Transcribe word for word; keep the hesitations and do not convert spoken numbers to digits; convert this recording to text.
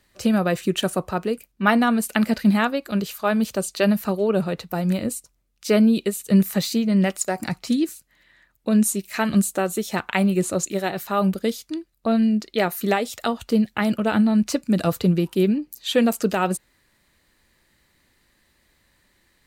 Thema bei Future for Public. Mein Name ist Ann-Kathrin Herwig und ich freue mich, dass Jennifer Rode heute bei mir ist. Jenny ist in verschiedenen Netzwerken aktiv und sie kann uns da sicher einiges aus ihrer Erfahrung berichten und ja, vielleicht auch den ein oder anderen Tipp mit auf den Weg geben. Schön, dass du da bist.